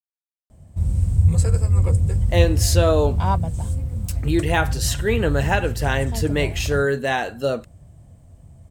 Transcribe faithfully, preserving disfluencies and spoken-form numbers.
And so you'd have to screen them ahead of time to make sure that the